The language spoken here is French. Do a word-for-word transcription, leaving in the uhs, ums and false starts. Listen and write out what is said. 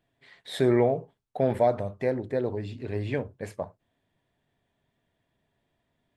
selon qu'on va dans telle ou telle régi- région, n'est-ce pas?